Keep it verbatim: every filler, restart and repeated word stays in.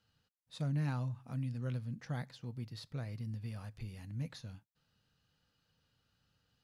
So now only the relevant tracks will be displayed in the V I P and mixer.